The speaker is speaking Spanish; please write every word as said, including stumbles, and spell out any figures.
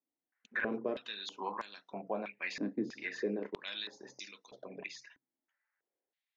Gran parte de su obra la componen paisajes y escenas rurales de estilo costumbrista.